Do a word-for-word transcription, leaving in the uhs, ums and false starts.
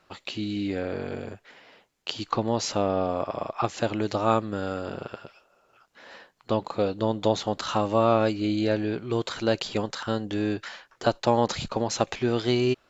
qui, euh, qui commence à, à faire le drame euh, donc euh, dans, dans son travail et il y a le- l'autre là qui est en train de d'attendre, qui commence à pleurer.